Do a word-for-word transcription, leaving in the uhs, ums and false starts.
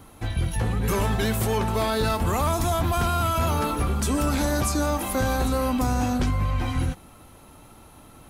Don't be fooled by your brother, man, to hate your fellow man.